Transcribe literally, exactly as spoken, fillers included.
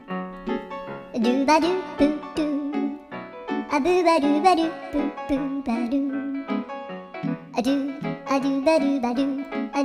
ルバルププあブバルバルププバルあルあルバルバル